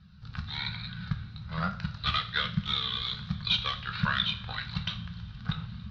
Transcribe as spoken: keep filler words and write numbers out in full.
All right. And I've got uh, this Doctor Franz appointment.